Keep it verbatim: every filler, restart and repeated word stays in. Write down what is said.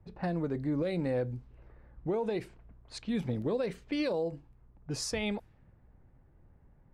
pen with a Goulet nib, will they, excuse me, will they feel the same